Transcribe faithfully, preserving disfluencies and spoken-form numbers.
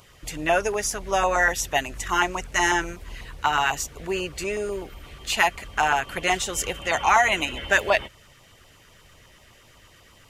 to know the whistleblower, spending time with them. Uh, we do check uh, credentials if there are any. But what